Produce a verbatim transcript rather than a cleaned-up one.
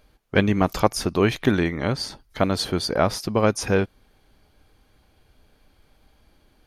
Wenn die Matratze durchgelegen ist, kann es fürs Erste bereits helfen.